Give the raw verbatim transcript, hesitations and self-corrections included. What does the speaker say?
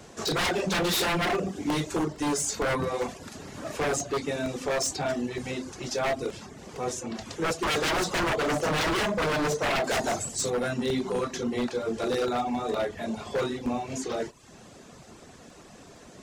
Tibetan tradition, we put this for the first beginning, first time we meet each other personally. So when we go to meet uh, Dalai Lama, like and holy monks, like